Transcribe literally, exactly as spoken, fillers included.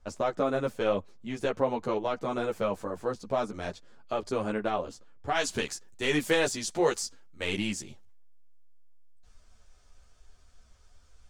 That's Locked On N F L. Use that promo code Locked On N F L for our first deposit match up to one hundred dollars. Prize Picks, daily fantasy sports, made easy.